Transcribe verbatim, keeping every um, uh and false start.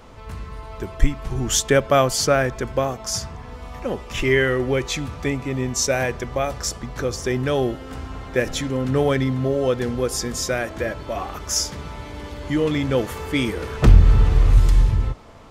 The people who step outside the box, they don't care what you thinking inside the box because they know that you don't know any more than what's inside that box. You only know fear.